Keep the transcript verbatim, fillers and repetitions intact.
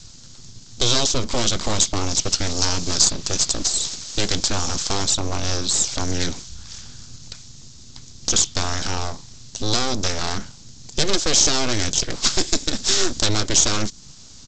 There's also, of course, a correspondence between loudness and distance. You can tell how far someone is from you just by how loud they are, even if they're shouting at you. They might be shouting